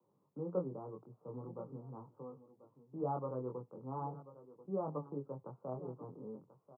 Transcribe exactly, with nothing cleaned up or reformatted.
Még a virágok is szomorúbbak, mint máshol. Hiába ragyogott a nyár, hiába kék lett a felhőtlen ég.